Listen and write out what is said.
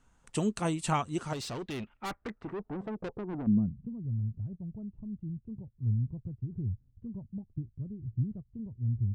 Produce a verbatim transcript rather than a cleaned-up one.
種計策以及係手段壓迫自己本身國家嘅人民。中國人民解放軍侵佔中國鄰國嘅主權，中國剝奪嗰啲譴責中國人權